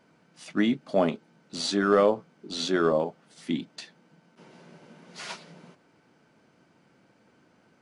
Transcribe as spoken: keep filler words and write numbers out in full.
three point zero zero feet.